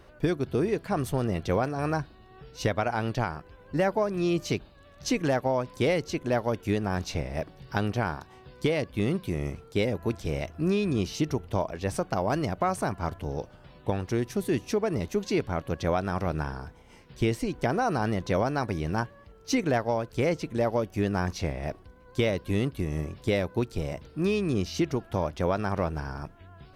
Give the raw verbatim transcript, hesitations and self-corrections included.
表個對於看上呢就玩安啦，下巴的安長，兩個二級，即兩個也即兩個越南車，安長也短短也個嘅，年年西竹頭日式台灣呢八三拍圖，廣州出水九八年足跡拍圖就玩安咗啦，其實加拿大呢就玩安不贏啦，即兩個也即兩個越南車。也短短也個嘅，年年西竹頭就玩安咗啦。